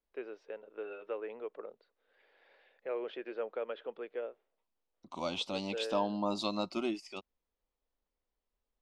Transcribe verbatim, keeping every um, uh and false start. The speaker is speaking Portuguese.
tens a cena de, da língua, pronto. Em alguns sítios é um bocado mais complicado. O que eu acho estranho é que está uma zona turística.